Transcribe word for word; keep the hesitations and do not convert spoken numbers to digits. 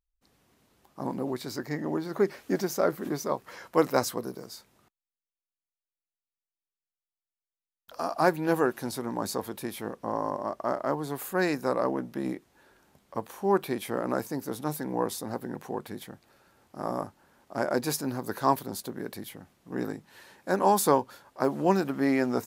I don't know which is the king and which is the queen. You decide for yourself. But that's what it is. I've never considered myself a teacher. Uh, I, I was afraid that I would be a poor teacher, and I think there's nothing worse than having a poor teacher. Uh, I, I just didn't have the confidence to be a teacher, really. And also, I wanted to be in the